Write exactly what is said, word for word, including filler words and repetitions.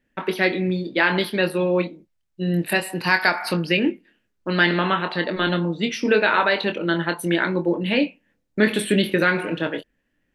habe ich halt irgendwie ja nicht mehr so einen festen Tag gehabt zum Singen. Und meine Mama hat halt immer in der Musikschule gearbeitet und dann hat sie mir angeboten, hey, möchtest du nicht Gesangsunterricht?